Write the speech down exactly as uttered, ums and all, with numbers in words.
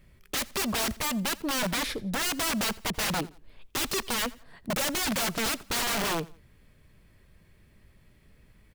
একটি গর্তের দিক নির্দেশ দুইবার দেখতে পারি, এটিকে ডাবল ডগলেগ বলা হয়।